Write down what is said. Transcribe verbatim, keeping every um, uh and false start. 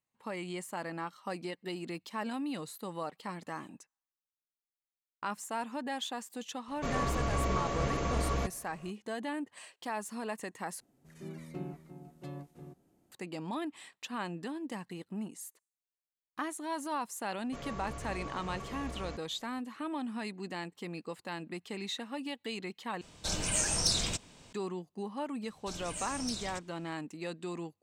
پایه سرنخ‌های غیر کلامی استوار کردند. افسرها در شصت و چهار درصد از موارد پاسخ صحیح دادند که از حالت تصادف‌مان چندان دقیق نیست. از قضا افسرانی که بدترین عملکرد را داشتند همانهایی بودند که می‌گفتند به کلیشه‌های غیر کلامی دروغگوها روی خود را برمیگردانند یا دروغ